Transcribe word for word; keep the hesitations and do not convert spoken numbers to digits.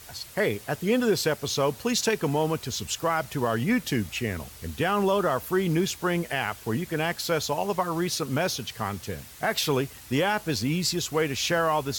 Hey, at the end of this episode, please take a moment to subscribe to our YouTube channel and download our free NewSpring app where you can access all of our recent message content. Actually, the app is the easiest way to share all this